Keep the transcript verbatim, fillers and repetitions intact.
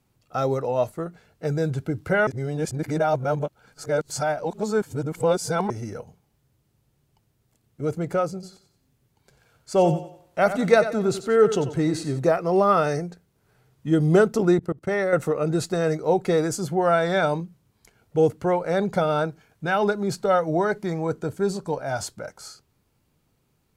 I would offer, and then to prepare you and just get out member for the first summer hill. You with me, cousins? So after you got through the spiritual piece, you've gotten aligned, you're mentally prepared for understanding, okay, this is where I am, both pro and con. Now let me start working with the physical aspects.